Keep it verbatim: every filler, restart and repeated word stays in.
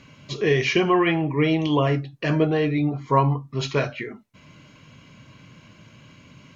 A shimmering green light emanating from the statue.